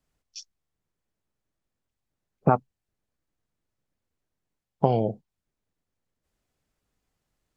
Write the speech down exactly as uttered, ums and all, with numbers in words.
ครับโอ้